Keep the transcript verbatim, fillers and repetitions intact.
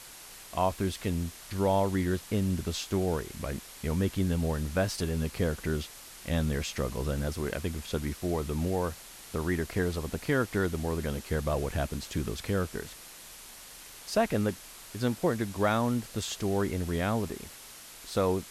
authors can draw readers into the story by, you know, making them more invested in the characters and their struggles. And as we, I think we've said before, the more the reader cares about the character, the more they're going to care about what happens to those characters. Second, the, it's important to ground the story in reality. So